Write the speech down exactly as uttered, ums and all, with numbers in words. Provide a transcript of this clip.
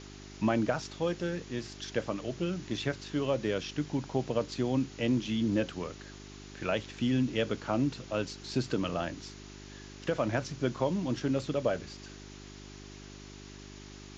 Mein Gast heute ist Stefan Oppel, Geschäftsführer der Stückgutkooperation N G Network. Vielleicht vielen eher bekannt als System Alliance. Stefan, herzlich willkommen und schön, dass du dabei bist.